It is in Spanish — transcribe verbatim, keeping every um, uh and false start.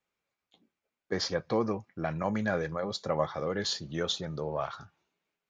Pese a todo, la nómina de nuevos trabajadores siguió siendo baja.